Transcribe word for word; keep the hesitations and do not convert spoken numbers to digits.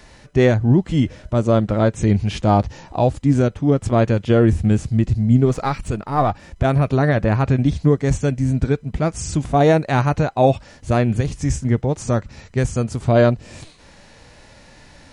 der Rookie bei seinem dreizehnten Start auf dieser Tour. Zweiter Jerry Smith mit minus achtzehn. Aber Bernhard Langer, der hatte nicht nur gestern diesen dritten Platz zu feiern, er hatte auch seinen sechzigsten Geburtstag gestern zu feiern.